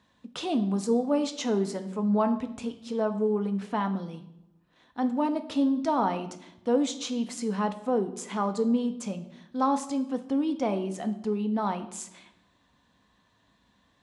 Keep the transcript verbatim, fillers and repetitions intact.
The king was always chosen from one particular ruling family, and when a king died, those chiefs who had votes held a meeting lasting for three days and three nights.